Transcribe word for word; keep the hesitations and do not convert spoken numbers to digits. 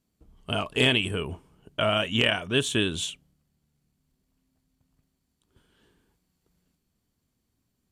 Well, anywho, uh, yeah, this is